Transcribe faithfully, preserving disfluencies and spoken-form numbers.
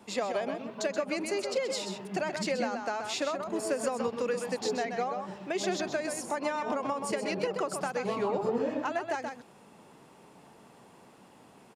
Jeziorem, czego więcej chcieć w trakcie lata, w środku sezonu turystycznego. Myślę, że to jest wspaniała promocja nie tylko Starych Juch, ale tak